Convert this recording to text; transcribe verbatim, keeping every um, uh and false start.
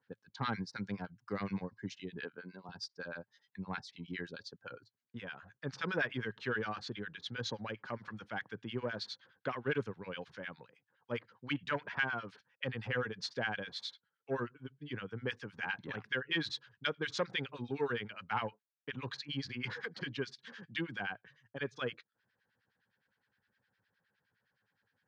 at the time. It's something I've grown more appreciative in the last uh, in the last few years, I suppose. Yeah, and some of that either curiosity or dismissal might come from the fact that the U S got rid of the royal family. Like, we don't have an inherited status, or you know, the myth of that. Yeah. Like, there is no, there's something alluring about it. Looks easy to just do that, and it's like,